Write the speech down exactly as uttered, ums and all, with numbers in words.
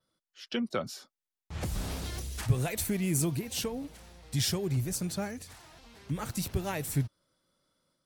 Stimmt das? Bereit für die So geht's Show? Die Show, die Wissen teilt? Mach dich bereit für